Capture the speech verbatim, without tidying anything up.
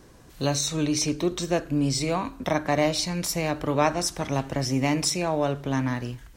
Les sol·licituds d'admissió requereixen ser aprovades per la Presidència o el Plenari.